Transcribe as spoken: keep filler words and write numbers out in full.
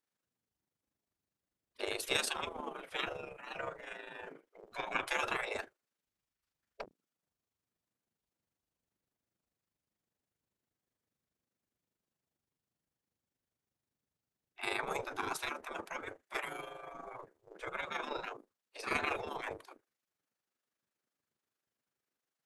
Sí, sí, eso mismo, al final es algo que, como cualquier otra habilidad. Eh, hemos intentado hacer temas propios, pero yo creo que aún no. Quizás en algún momento.